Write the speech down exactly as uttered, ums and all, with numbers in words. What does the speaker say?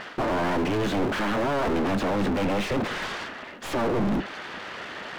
uh, views on travel. I mean, that's always a big issue. So